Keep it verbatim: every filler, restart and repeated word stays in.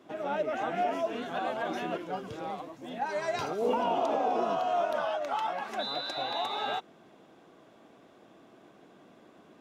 Ja, ja, ja. Oh.